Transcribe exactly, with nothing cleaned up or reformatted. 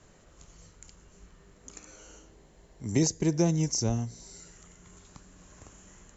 бесприданица